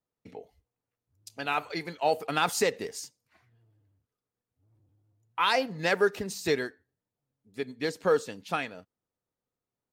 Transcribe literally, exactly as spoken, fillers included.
people, and I've even often, and I've said this, I never considered the, this person, China,